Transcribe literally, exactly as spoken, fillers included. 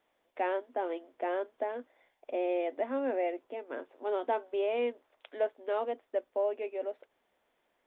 encanta, me encanta. Eh, déjame ver qué más. Bueno, también los nuggets de pollo yo los